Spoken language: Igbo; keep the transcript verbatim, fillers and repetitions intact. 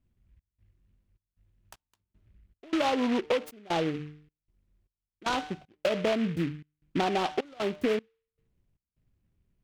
ụlọ ruru otu narị n'akụkụ ebe m bi, mana ụlọ nke